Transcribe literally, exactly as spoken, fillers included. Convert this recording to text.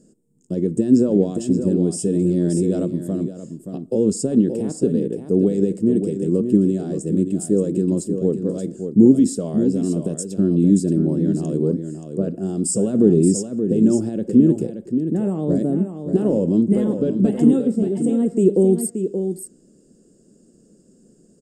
Like if Denzel like Washington Denzel was sitting here and he got up in front of him, all of a sudden you're captivated. The way they communicate, they look you in the eyes, they make you feel like you're the most important person. Like movie stars, I don't know if that's a term used anymore here in Hollywood, but um, celebrities, they know how to communicate. Not all of them. Not all of them. But I know what you're saying. You're saying like the old, the old.